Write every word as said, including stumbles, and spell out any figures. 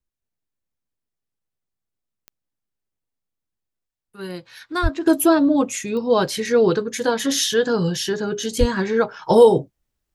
对，那这个钻木取火，其实我都不知道是石头和石头之间，还是说，哦，